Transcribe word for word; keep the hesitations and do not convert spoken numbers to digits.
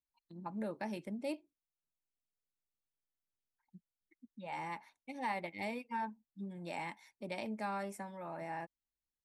Không được á thì tính tiếp. Dạ chắc là để ờ, ừ, dạ thì để em coi xong rồi ờ,